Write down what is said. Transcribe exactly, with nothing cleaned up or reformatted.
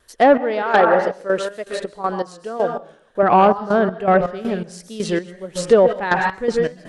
Every eye was at first fixed upon this dome, where Ozma and Dorothy and the Skeezers were still fast prisoners.